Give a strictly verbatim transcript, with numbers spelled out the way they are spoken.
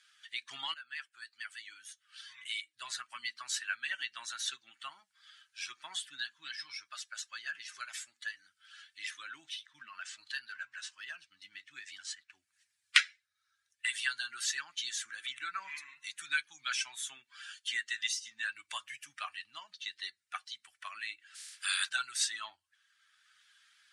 Et comment la mer peut être merveilleuse. Et dans un premier temps, c'est la mer, et dans un second temps, je pense tout d'un coup, un jour, je passe Place Royale et je vois la fontaine. Et je vois l'eau qui coule dans la fontaine de la Place Royale. Je me dis, mais d'où elle vient cette eau ? Elle vient d'un océan qui est sous la ville de Nantes. Et tout d'un coup, ma chanson, qui était destinée à ne pas du tout parler de Nantes, qui était partie pour parler euh, d'un océan